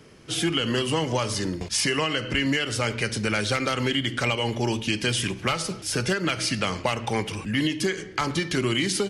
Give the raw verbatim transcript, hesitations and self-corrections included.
Sur les maisons voisines, selon les premières enquêtes de la gendarmerie de Kalabankoro qui était sur place, c'était un accident. Par contre, l'unité antiterroriste